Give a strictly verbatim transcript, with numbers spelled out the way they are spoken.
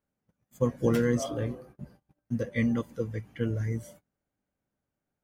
For polarized light, the end of the vector lies